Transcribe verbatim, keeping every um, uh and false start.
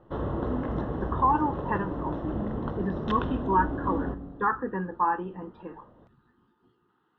The caudal peduncle is a smoky black color, darker than the body and tail.